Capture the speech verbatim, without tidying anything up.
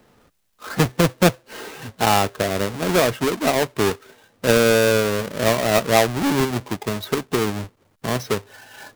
Ah, cara, mas eu acho legal, pô. É, é, é algo único, com certeza. Nossa,